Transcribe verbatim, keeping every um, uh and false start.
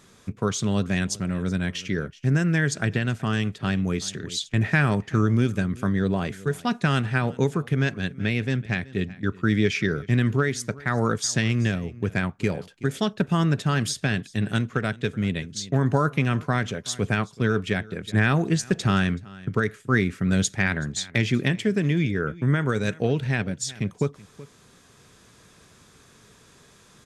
personal advancement over the next year. And then there's identifying time wasters and how to remove them from your life. Reflect on how overcommitment may have impacted your previous year and embrace the power of saying no without guilt. Reflect upon the time spent in unproductive meetings or embarking on projects without clear objectives. Now is the time to break free from those patterns. As you enter the new year, remember that old habits can quickly